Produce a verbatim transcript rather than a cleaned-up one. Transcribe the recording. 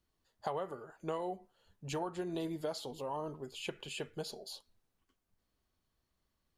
However, no Georgian Navy vessels are armed with ship-to-ship missiles.